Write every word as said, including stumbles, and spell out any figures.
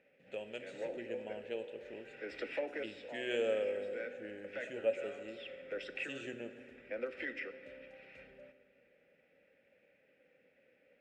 Donc même si c'est que je mangeais autre chose et que euh, je, je suis rassasié, si je ne